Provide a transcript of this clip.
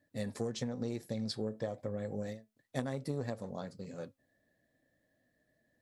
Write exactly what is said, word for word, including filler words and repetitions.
And fortunately, things worked out the right way. And I do have a livelihood.